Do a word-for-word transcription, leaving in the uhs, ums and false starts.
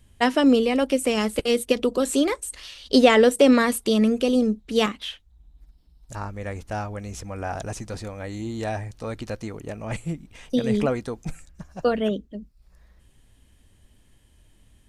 La familia lo que se hace es que tú cocinas y ya los demás tienen que limpiar. Ah, mira, aquí está buenísimo la, la situación. Ahí ya es todo equitativo, ya no hay, ya no hay Sí, esclavitud. correcto.